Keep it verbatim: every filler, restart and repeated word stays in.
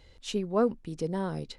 She won't be denied.